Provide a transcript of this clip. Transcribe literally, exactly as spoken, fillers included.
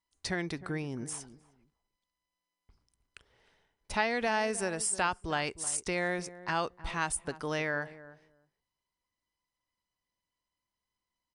Turn to greens. Tired eyes at a stoplight stares out past the glare.